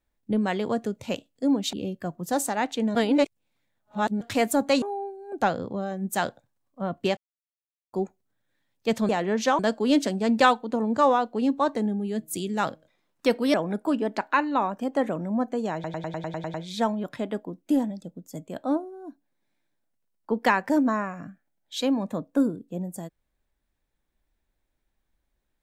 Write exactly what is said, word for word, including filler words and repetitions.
nhưng mà liệu tôi thể ư một gì cả cũng rất là chuyện này này họ khi cho tay tự tự biết cũ cho thằng già rõ đó cũng những trận dân giao của tôi luôn câu à cũng những bó từ người mới chỉ lợi cho cũng những nó cũng những trắc ăn lò thế tới rồi nó mất tới già rong được khi đó cũng tiền nó cho cũng sẽ tiền ơ cũng cả cơ mà sẽ một thầu tử cho nên sao